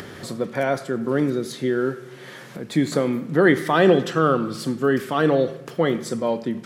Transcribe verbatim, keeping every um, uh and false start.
So the pastor brings us here to some very final terms, some very final points about the